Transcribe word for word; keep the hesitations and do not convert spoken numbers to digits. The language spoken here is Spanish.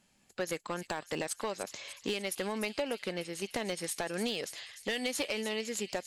pues de contarte las cosas, y en este momento lo que necesitan es estar unidos. No nece- él no necesita